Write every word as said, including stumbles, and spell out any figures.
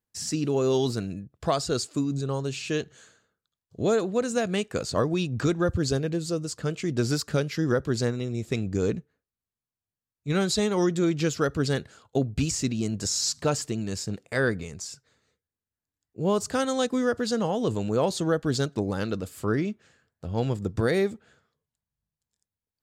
seed oils and processed foods and all this shit. What what does that make us? Are we good representatives of this country? Does this country represent anything good? You know what I'm saying? Or do we just represent obesity and disgustingness and arrogance? Well, it's kind of like we represent all of them. We also represent the land of the free, the home of the brave.